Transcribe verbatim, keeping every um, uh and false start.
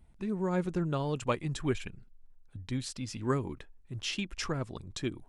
They arrive at their knowledge by intuition, a deuced easy road, and cheap traveling too.